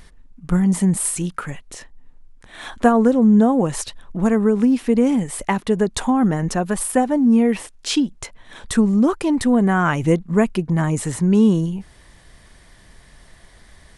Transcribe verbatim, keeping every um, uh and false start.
burns in secret. Thou little knowest what a relief it is, after the torment of a seven-year cheat, to look into an eye that recognizes me.